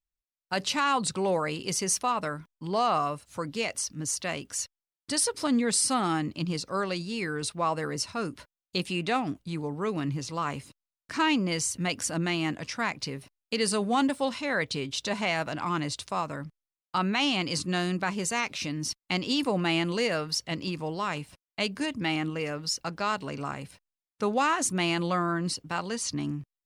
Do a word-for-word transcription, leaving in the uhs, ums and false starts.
A child's glory is his father. Love forgets mistakes. Discipline your son in his early years while there is hope. If you don't, you will ruin his life. Kindness makes a man attractive. It is a wonderful heritage to have an honest father. A man is known by his actions. An evil man lives an evil life. A good man lives a godly life. The wise man learns by listening.